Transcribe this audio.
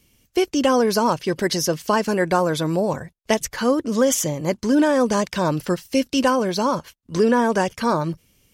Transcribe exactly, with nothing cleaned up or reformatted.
fifty dollars off your purchase of five hundred dollars or more. That's code LISTEN at Blue Nile dot com for fifty dollars off. Blue Nile dot com,